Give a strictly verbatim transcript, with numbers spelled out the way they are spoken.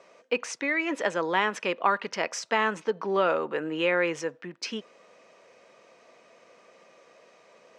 Experience as a landscape architect spans the globe in the areas of boutique